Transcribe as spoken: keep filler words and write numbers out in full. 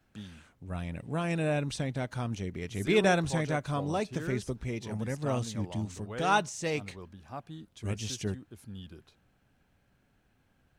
B. Ryan at Ryan at Adam Sank dot com, J B at J B at Adam Sank dot com, like the Facebook page, and whatever else you do, for God's sake, we'll be happy to register if needed.